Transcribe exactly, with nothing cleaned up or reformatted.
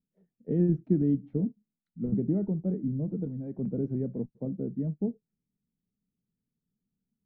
Es que de hecho, lo que te iba a contar y no te terminé de contar ese día por falta de tiempo,